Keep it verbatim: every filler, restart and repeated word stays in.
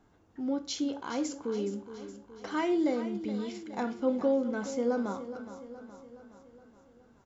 mochi ice cream, Kailan beef and pongal nasi lemak.